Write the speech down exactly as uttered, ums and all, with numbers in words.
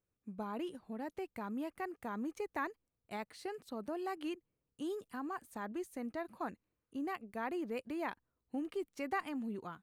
ᱵᱟᱹᱲᱤᱡ ᱦᱚᱨᱟᱛᱮ ᱠᱟᱹᱢᱤᱭᱟᱠᱟᱱ ᱠᱟᱹᱢᱤ ᱪᱮᱛᱟᱱ ᱮᱠᱥᱮᱱ ᱥᱚᱫᱚᱨ ᱞᱟᱹᱜᱤᱫ ᱤᱧ ᱟᱢᱟᱜ ᱥᱟᱨᱵᱷᱤᱥ ᱥᱮᱱᱴᱟᱨ ᱠᱷᱚᱱ ᱤᱧᱟᱹᱜ ᱜᱟᱹᱰᱤ ᱨᱮᱡ ᱨᱮᱭᱟᱜ ᱦᱩᱢᱠᱤ ᱪᱮᱫᱟᱜ ᱮᱢ ᱦᱩᱭᱩᱜᱼᱟ ?